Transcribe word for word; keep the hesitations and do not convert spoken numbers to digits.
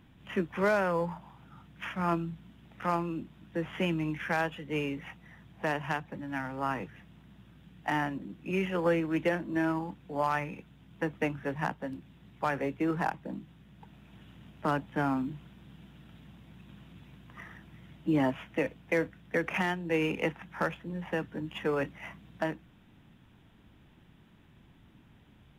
to grow from from the seeming tragedies that happen in our life. And usually we don't know why the things that happen, why they do happen. But um, yes, there there there can be, if the person is open to it, a,